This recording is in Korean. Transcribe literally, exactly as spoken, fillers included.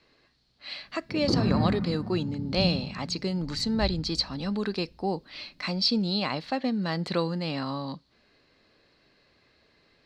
학교에서 영어를 배우고 있는데 아직은 무슨 말인지 전혀 모르겠고 간신히 알파벳만 들어오네요.